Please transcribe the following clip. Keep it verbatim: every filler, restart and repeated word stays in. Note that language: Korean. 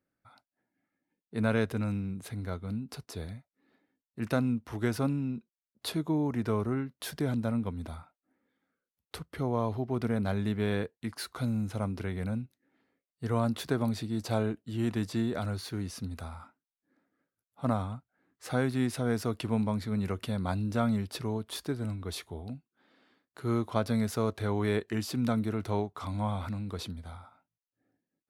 이날에 드는 생각은 첫째, 일단 북에선 최고 리더를 추대한다는 겁니다. 투표와 후보들의 난립에 익숙한 사람들에게는 이러한 추대 방식이 잘 이해되지 않을 수 있습니다. 허나 사회주의 사회에서 기본 방식은 이렇게 만장일치로 추대되는 것이고 그 과정에서 대우의 일심단계를 더욱 강화하는 것입니다.